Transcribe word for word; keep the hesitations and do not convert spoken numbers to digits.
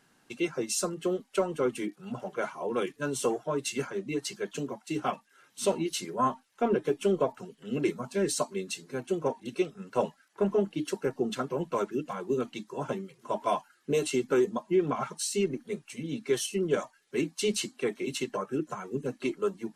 自己係心中裝載住五項嘅考慮因素，開始係呢一次嘅中國之行。朔爾茨話：今日嘅中國同五年或者係十年前嘅中國已經唔同。剛剛結束嘅共產黨代表大會嘅結果係明確㗎。呢一次對默於馬克思列寧主義嘅宣揚，比之前嘅幾次代表大會嘅結論要